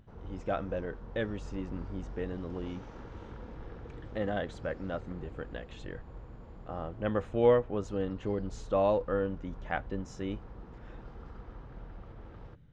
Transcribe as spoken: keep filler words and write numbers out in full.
He's gotten better every season he's been in the league, and I expect nothing different next year. Uh, number four was when Jordan Staal earned the captaincy.